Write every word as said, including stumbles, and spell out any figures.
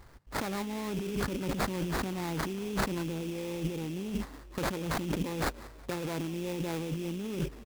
سلام و درود خدمت شما دوستان عزیز، شنونده‌های گرامی. خوشحال هستم که باز در برنامه دروازه نور